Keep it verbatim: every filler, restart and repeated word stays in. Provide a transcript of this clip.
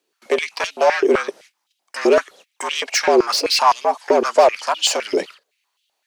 birlikte doğal üretim olarak üreyip çoğalmasını sağlamak, burada varlıklarını sürdürmek.